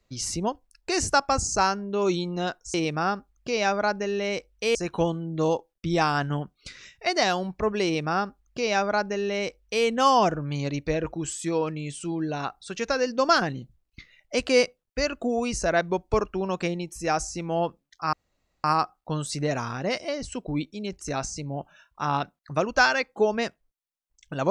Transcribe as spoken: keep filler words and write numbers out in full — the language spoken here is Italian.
che sta passando in sistema che avrà delle E secondo piano, ed è un problema che avrà delle enormi ripercussioni sulla società del domani e che per cui sarebbe opportuno che iniziassimo a, a considerare e su cui iniziassimo a valutare come